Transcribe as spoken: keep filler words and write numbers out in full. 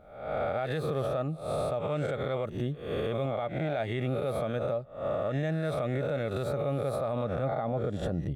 ରାଜେଶ ରୋଶନ, ତପନ ଚକ୍ରବର୍ତ୍ତୀ ଏବଂ ପାପି ଲାହିରୀଙ୍କ ସମେତ ଅନ୍ୟାନ୍ୟ ସଙ୍ଗୀତ ନିର୍ଦ୍ଦେଶକଙ୍କ ସହ ମଧ୍ୟ କାମ କରିଛନ୍ତି।